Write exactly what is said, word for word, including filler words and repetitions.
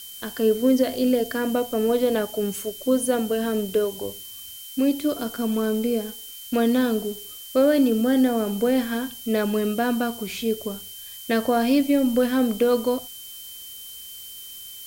akaivunja ile kamba pamoja na kumfukuza mbweha mdogo. Mwitu akamwambia, mwanangu, wewe ni mwana wa mbweha na mwembamba kushikwa. Na kwa hivyo mbweha mdogo